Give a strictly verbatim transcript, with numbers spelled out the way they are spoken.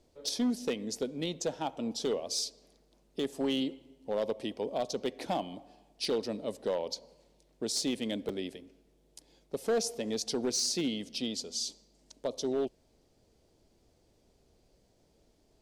two things that need to happen to us if we, or other people, are to become children of God, receiving and believing. The first thing is to receive Jesus, but to all